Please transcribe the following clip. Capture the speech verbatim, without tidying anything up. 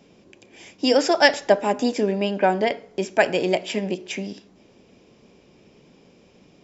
He also urged the party to remain grounded despite the election victory